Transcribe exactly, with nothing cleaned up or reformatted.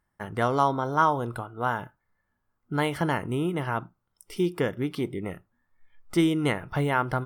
เดี๋ยวเรามาเล่ากันก่อนว่าในขณะนี้นะครับที่เกิดวิกฤตอยู่เนี่ยจีนเนี่ยพยายามท